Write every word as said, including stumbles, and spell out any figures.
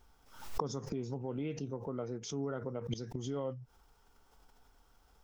con su activismo político, con la censura, con la persecución.